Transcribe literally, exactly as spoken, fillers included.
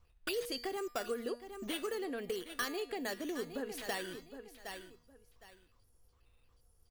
ఈ శిఖరం పగుళ్లు దిగుడుల నుండి అనేక నదులు ఉద్భవిస్తాయి.